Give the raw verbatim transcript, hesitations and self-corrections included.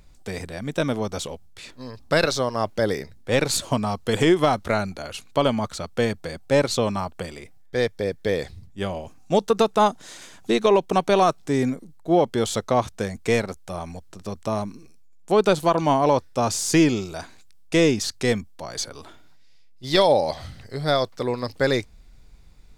tehdä ja mitä me voitaisiin oppia? Mm, Personaa peliin. Personaa peliin, hyvä brändäys. Paljon maksaa P P, Personaa peliin. P P P. Joo, mutta tota, viikonloppuna pelattiin Kuopiossa kahteen kertaan, mutta tota, voitaisiin varmaan aloittaa sillä Case Kemppaisella. Joo, yhden ottelun peli